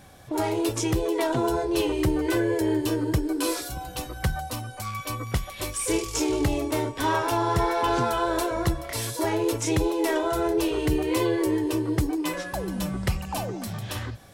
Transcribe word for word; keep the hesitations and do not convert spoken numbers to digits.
Waiting on you, sitting in the park, waiting on you.